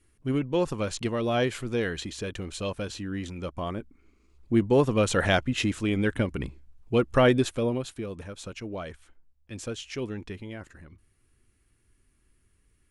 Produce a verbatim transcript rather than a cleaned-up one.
We would both of us give our lives for theirs, he said to himself as he reasoned upon it. We both of us are happy chiefly in their company. What pride this fellow must feel to have such a wife, and such children taking after him.